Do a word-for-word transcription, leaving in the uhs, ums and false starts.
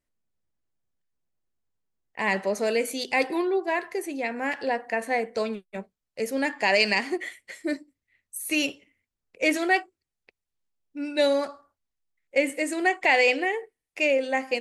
Ah, el pozole sí. Hay un lugar que se llama la Casa de Toño. Es una cadena. Sí, es una, no, es, es una cadena que la